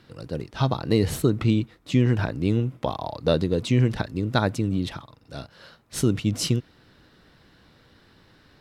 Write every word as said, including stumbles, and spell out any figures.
了这里，他把那四批君士坦丁堡的这个君士坦丁大竞技场的四批轻